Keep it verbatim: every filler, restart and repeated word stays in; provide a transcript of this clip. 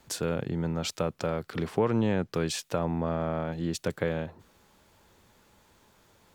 именно штата Калифорния. То есть там есть такая